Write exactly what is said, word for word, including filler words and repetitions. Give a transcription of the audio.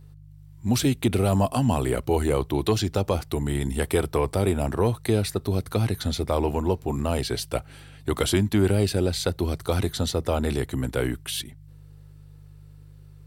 Musiikkidraama Amalia pohjautuu tositapahtumiin ja kertoo tarinan rohkeasta tuhatkahdeksansataaluvun lopun naisesta, joka syntyi Räisälässä tuhatkahdeksansataaneljäkymmentäyksi.